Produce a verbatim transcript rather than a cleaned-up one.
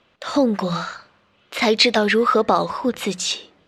痛过，才知道如何保护自己。